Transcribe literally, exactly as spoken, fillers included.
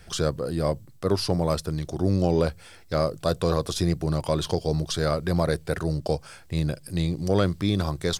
ja perussuomalaisten niin kuin rungolle, ja, tai toisaalta sinipunainen, joka olisi kokoomuksen ja demareitten runko, niin, niin molempiinhan keskusteluun